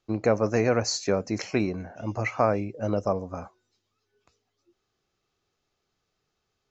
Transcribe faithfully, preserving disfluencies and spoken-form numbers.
Gafodd ei arestio dydd Llun yn parhau yn y ddalfa.